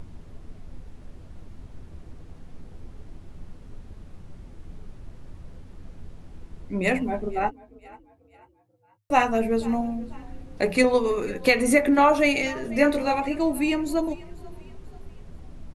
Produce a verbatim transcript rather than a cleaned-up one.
Mesmo, é verdade. Verdade, às vezes não. Aquilo quer dizer que nós, em- dentro da barriga, ouvíamos a música.